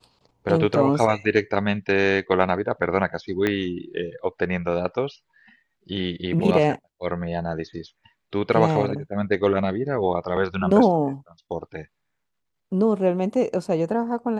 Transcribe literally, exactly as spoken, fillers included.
Pero tú Entonces, trabajabas directamente con la Navidad, perdona, que así voy eh, obteniendo datos y, y puedo hacer mira, mejor mi análisis. ¿Tú trabajabas claro, directamente con la Navidad o a través de una empresa de no, transporte? no, realmente, o sea, yo trabajaba con